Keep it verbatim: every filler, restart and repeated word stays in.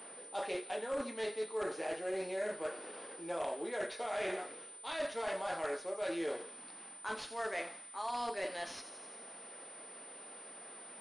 Okay, I know you may think we're exaggerating here, but no, we are trying. I am trying my hardest. What about you? I'm swerving. Oh, goodness.